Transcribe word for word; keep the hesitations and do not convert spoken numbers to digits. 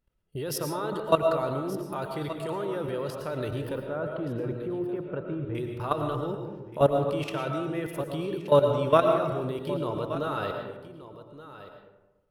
यह समाज और कानून आखिर क्यों यह व्यवस्था नहीं करता कि लड़कियों के प्रति भेदभाव न हो और उनकी शादी में फ़कीर और दीवालिया होने की नौबत न आए।